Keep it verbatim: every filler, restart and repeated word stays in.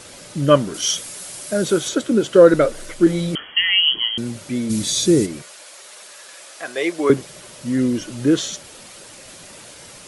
numbers. And it's a system that started about three B C. And they would use this